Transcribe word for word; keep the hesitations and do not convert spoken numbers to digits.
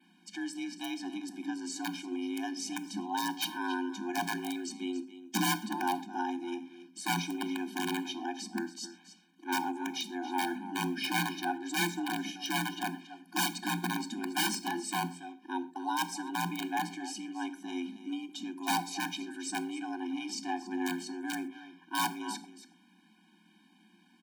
these days, I think it's because of social media, seem to latch on to whatever name is being, being talked about by the social media financial experts, uh, of which there are no shortage of. There's also no shortage of great companies to invest in. So um, lots of lobby investors seem like they need to go out searching for some needle in a haystack when there are some very obvious